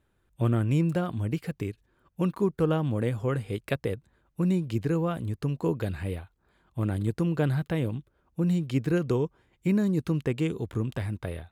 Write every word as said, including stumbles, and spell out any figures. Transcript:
ᱚᱱᱟ ᱱᱤᱢ ᱫᱟᱜ ᱢᱟᱹᱰᱤ ᱠᱷᱟᱹᱛᱤᱨ ᱩᱱᱠᱩ ᱴᱚᱞᱟ ᱢᱚᱬᱮ ᱦᱚᱲ ᱦᱮᱡ ᱠᱟᱛᱮᱫ ᱩᱱᱤ ᱜᱤᱫᱽᱨᱟᱹᱣᱟᱜ ᱧᱩᱛᱩᱢ ᱠᱚ ᱜᱟᱱᱦᱟᱭᱟ ᱾ ᱚᱱᱟ ᱧᱩᱛᱩᱢ ᱜᱟᱱᱦᱟ ᱛᱟᱭᱚᱢ ᱩᱱᱤ ᱜᱤᱫᱽᱨᱟᱹ ᱫᱚ ᱤᱱᱟᱹ ᱧᱩᱛᱩᱢ ᱛᱮᱜᱮ ᱩᱯᱨᱩᱢ ᱛᱟᱦᱮᱱ ᱛᱟᱭᱟ ᱾